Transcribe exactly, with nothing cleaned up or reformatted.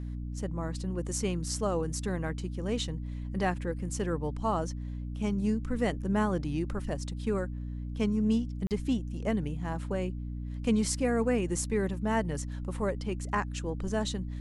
said Marston with the same slow and stern articulation, and after a considerable pause, "can you prevent the malady you profess to cure? Can you meet and defeat the enemy halfway? Can you scare away the spirit of madness before it takes actual possession,